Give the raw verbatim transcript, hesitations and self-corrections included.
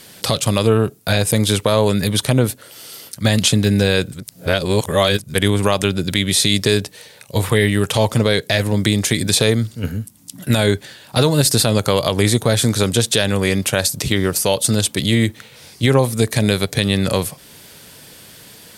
touch on other uh, things as well. And it was kind of mentioned in the that videos rather that the B B C did, of where you were talking about everyone being treated the same. Mm-hmm. Now, I don't want this to sound like a, a lazy question, because I'm just generally interested to hear your thoughts on this, but you, you're of the kind of opinion of